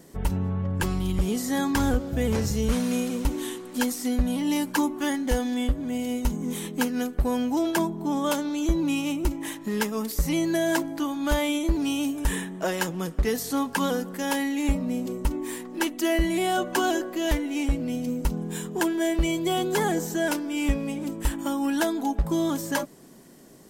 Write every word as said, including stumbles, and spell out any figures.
Nilizama penzini, jinsi nilikupenda mimi, inakuwa ngumu kuamini. Leo sina tumaini, haya mateso mpaka lini? Nitalia mpaka lini? Unaninyanyasa mimi, au langu kosa?